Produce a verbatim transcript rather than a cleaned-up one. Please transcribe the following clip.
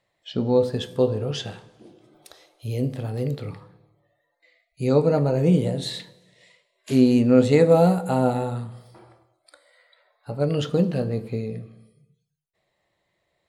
Su voz es poderosa y entra dentro y obra maravillas y nos lleva a, a darnos cuenta de que